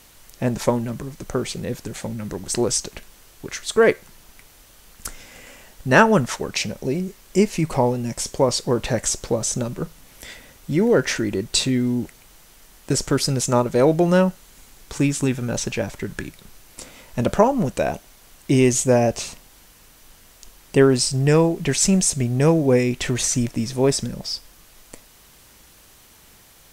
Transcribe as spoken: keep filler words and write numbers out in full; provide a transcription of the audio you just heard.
and the phone number of the person if their phone number was listed, which was great. Now, unfortunately, if you call a Next Plus or Text Plus number, you are treated to, this person is not available now, please leave a message after the beep. And the problem with that is that there is no, there seems to be no way to receive these voicemails.